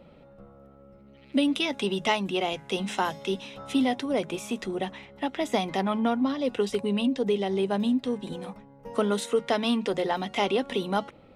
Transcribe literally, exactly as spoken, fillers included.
Benché attività indirette, infatti, filatura e tessitura rappresentano il normale proseguimento dell'allevamento ovino, con lo sfruttamento della materia prima